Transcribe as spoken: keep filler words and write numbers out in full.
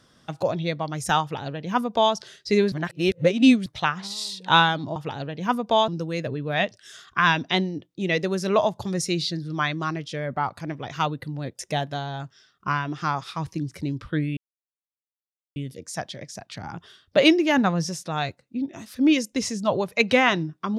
I've gotten here by myself, like I already have a boss. So there was an really clash um, of like I already have a boss, the way that we worked. Um, and, you know, there was a lot of conversations with my manager about kind of like how we can work together, um, how, how things can improve, et cetera, et cetera. But in the end, I was just like, you know, for me, it's, this is not worth, again, I'm